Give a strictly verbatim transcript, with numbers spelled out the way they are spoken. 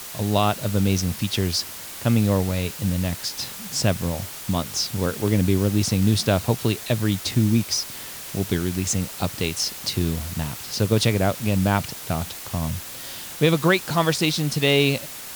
a lot of amazing features coming your way in the next several months. We're, we're going to be releasing new stuff. Hopefully every two weeks we'll be releasing updates to Mappd. So go check it out. Again, mappd dot com. We have a great conversation today